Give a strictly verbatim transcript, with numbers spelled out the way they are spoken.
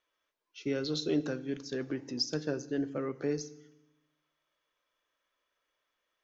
She has also interviewed celebrities such as Jennifer Lopez.